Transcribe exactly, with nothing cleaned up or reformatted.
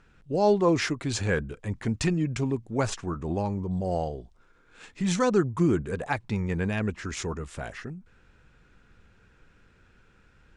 Waldo shook his head and continued to look westward along the Mall. He's rather good at acting in an amateur sort of fashion.